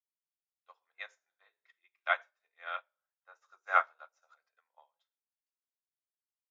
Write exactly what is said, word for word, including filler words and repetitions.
Doch im Ersten Weltkrieg leitete er das Reservelazarett im Ort.